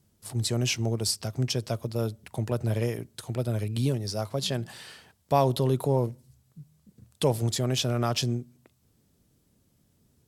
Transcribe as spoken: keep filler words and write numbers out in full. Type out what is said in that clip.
funkcionišu, mogu da se takmiče, tako da kompletna re, kompletan region je zahvaćen, pa utoliko to funkcioniše na način